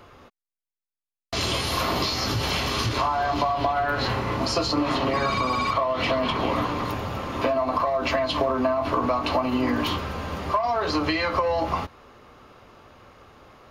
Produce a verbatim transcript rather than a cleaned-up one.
Hi, I'm Bob Myers, assistant engineer for Crawler Transporter. Been on the Crawler Transporter now for about twenty years. Crawler is a vehicle